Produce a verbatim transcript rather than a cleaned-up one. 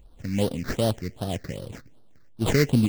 promote and track your podcast. The show can be